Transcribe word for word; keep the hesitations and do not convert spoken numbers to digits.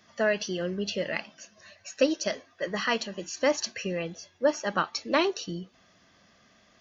Authority on Meteorites stated that the height of its first appearance was about ninety.